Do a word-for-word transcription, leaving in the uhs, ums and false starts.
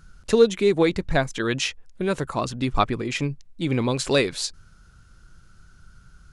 Tillage gave way to pasturage, another cause of depopulation, even among slaves.